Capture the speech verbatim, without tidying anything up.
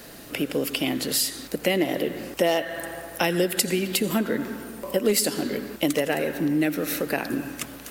people of Kansas, but then added that I live to be two hundred, at least one hundred, and that I have never forgotten